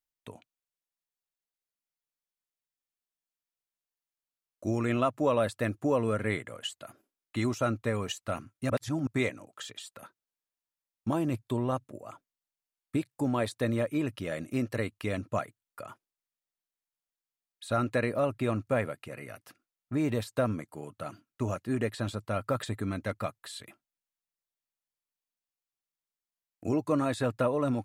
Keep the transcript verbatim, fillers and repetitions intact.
Kuulin lapualaisten puolueriidoista, kiusanteoista ja Zoom pienuuksista. Mainittu Lapua, pikkumaisten ja ilkiäin intriikkien paikka. Santeri Alkion päiväkirjat, viides tammikuuta tuhatyhdeksänsataakaksikymmentäkaksi. Ulkonaiselta olemukselta